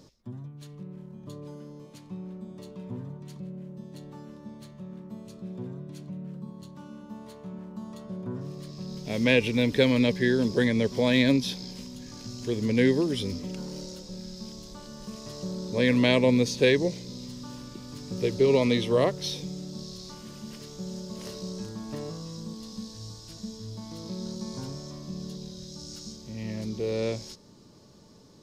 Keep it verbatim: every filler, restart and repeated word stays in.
I imagine them coming up here and bringing their plans for the maneuvers and laying them out on this table that they built on these rocks. And uh,